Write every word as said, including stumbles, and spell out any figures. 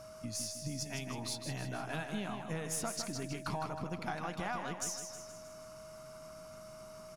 these these angles, and, uh, and you know, and it sucks because they get caught up with a guy like Alex.